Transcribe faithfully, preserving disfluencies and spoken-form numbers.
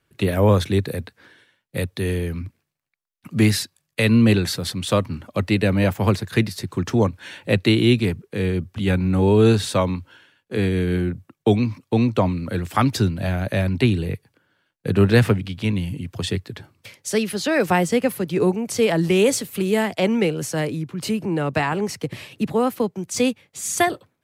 det ærger os lidt, at, at øh, hvis anmeldelser som sådan, og det der med at forholde sig kritisk til kulturen, at det ikke øh, bliver noget, som øh, unge, ungdommen eller fremtiden er, er en del af. Det var derfor, vi gik ind i, i projektet. Så I forsøger jo faktisk ikke at få de unge til at læse flere anmeldelser i Politiken og Berlingske. I prøver at få dem til selv